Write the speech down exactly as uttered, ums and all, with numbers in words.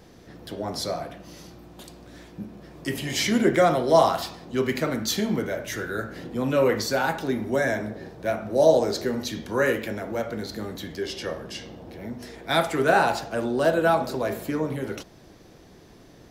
to one side. If you shoot a gun a lot, you'll become in tune with that trigger. You'll know exactly when that wall is going to break and that weapon is going to discharge. Okay? After that, I let it out until I feel and hear the